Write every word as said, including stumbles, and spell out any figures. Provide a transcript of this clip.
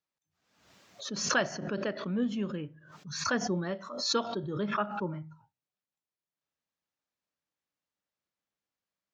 Ce stress peut être mesuré au stressomètre, sorte de réfractomètre.